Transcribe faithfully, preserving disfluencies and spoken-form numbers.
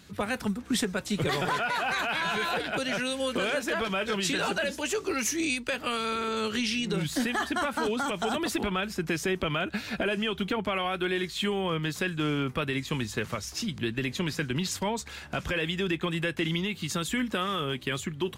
paraître un peu plus sympathique avant. Je fais un peu des jeux de mots. Ouais, c'est pas mal, Jean-Michel. Sinon, t'as l'impression que je suis hyper euh, rigide. C'est, c'est pas faux, c'est pas faux. Non, mais c'est pas mal, cet essai est pas mal. À la demi, en tout cas, on parlera de l'élection, mais celle de, pas d'élection, mais c'est, enfin, si, d'élection, mais celle de Miss France. Après la vidéo des candidates éliminées qui s'insultent, hein, qui insultent d'autres